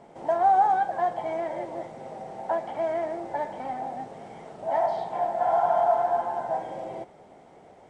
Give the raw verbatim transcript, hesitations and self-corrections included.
Lord, I can, I can, I can. That's your love.